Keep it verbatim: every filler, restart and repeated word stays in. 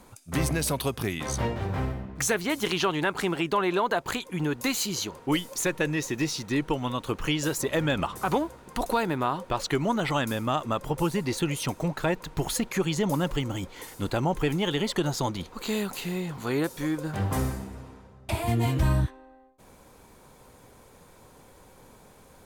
Business Entreprise. Xavier, dirigeant d'une imprimerie dans les Landes, a pris une décision. Oui, cette année c'est décidé pour mon entreprise, c'est M M A. Ah bon? Pourquoi M M A? Parce que mon agent M M A m'a proposé des solutions concrètes pour sécuriser mon imprimerie, notamment prévenir les risques d'incendie. Ok, ok, envoyez la pub. M M A.